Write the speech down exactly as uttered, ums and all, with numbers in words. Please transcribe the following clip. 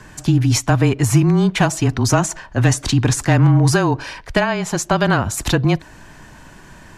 výstavy Zimní čas je tu zas ve Stříbrském muzeu, která je sestavena z předmětů